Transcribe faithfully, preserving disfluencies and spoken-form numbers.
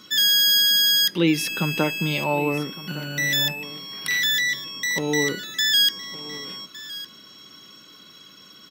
Please contact me over uh, over